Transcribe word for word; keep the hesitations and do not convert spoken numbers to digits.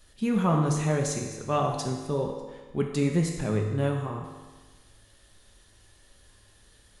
Few harmless heresies of art and thought would do this poet no harm.